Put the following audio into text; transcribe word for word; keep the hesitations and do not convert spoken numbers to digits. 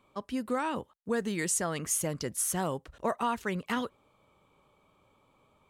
help you grow. Whether you're selling scented soap or offering out